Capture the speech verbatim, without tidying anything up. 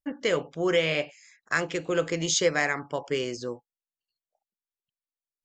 oppure anche quello che diceva era un po' peso?